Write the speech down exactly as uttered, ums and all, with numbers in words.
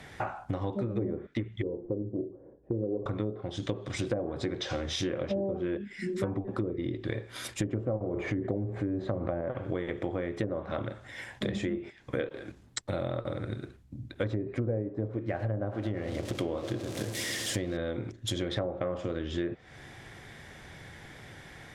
大，然后各个有地有分布，所以我很多同事都不是在我这个城市，而是都是分布各地。对，所以就算我去公司上班，我也不会见到他们。对，所以我呃，而且住在这附亚特兰大附近的人也不多。对对对，所以呢，就是像我刚刚说的，就是。